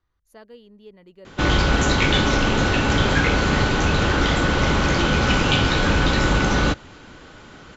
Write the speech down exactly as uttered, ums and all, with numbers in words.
சக இந்திய நடிகர்